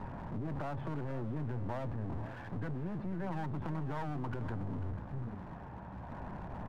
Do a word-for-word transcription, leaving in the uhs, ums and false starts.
یہ تاثر ہے، یہ جذبات ہیں. جب یہ چیزیں ہوں تو سمجھ جاؤ وہ مدد کرنی ہے.